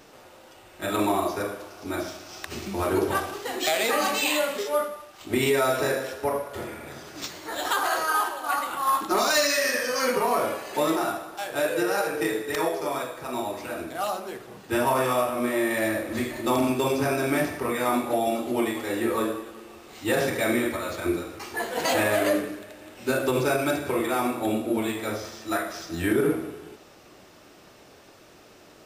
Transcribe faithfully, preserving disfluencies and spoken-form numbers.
Eller man sett mest på allihopa. Är det sport? Vi har sett sport. Nej, det var ju bra. Och den här. Det där är till. Det är också ett kanalskämt. Ja, det är cool. Det har att göra med... De, de sänder mest program om olika djur. Jessica är med på det här skämtet. De, de sänder mest program om olika slags djur.